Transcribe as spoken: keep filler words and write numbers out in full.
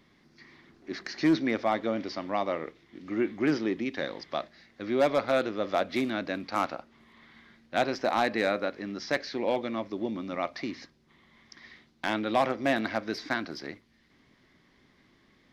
Excuse me if I go into some rather gr grisly details, but have you ever heard of a vagina dentata? That is the idea that in the sexual organ of the woman there are teeth. And a lot of men have this fantasy